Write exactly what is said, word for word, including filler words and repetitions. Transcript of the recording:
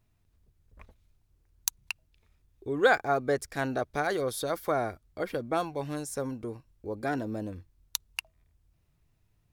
Owura Albert Kandapaa yɛ ɔsoafo a ɔhwɛ bammɔ ho nsɛm do wɔ Ghana man mu.